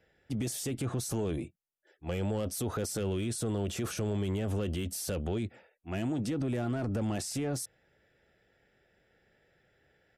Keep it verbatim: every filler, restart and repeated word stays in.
без всяких условий. Моему отцу Хосе Луису, научившему меня владеть собой, моему деду Леонардо Масиас,